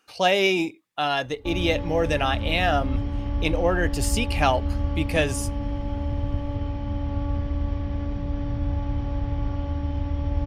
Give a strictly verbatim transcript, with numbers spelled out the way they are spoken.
play uh, the idiot more than I am in order to seek help, because